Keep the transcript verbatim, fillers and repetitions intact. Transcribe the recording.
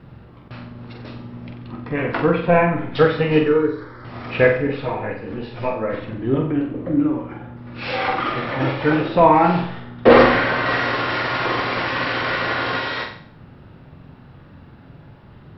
Okay, first time, first thing you do is check your saw height. Is this about right? A little bit lower. Okay, turn the saw on.